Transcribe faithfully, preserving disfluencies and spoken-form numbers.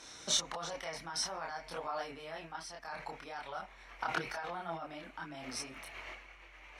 Suposa que és massa barat trobar la idea i massa car copiar-la, aplicar-la novament amb èxit.